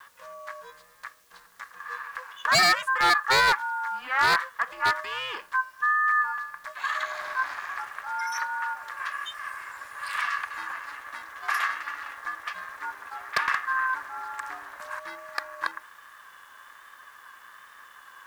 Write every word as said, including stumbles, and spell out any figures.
Habis berangkat. Iya, hati-hati.